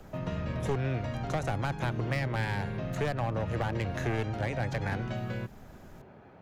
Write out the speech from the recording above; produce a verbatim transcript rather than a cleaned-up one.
คุณก็สามารถพาคุณแม่มาเพื่อนอนโรงพยาบาลหนึ่งคืนหลังจากนั้น